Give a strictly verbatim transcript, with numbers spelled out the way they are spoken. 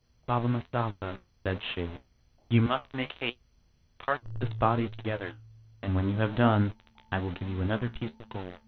Baba Mustapha, said she, you must make haste, part this body together, and when you have done, I will give you another piece of gold.